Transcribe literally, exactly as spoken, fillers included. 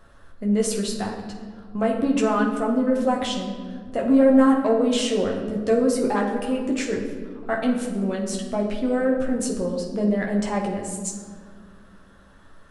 in this respect might be drawn from the reflection that we are not always sure that those who advocate the truth are influenced by purer principles than their antagonists.